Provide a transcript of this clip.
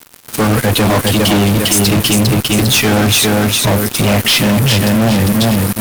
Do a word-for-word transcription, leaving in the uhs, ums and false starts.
for eradicating, taking pictures of the action and moment.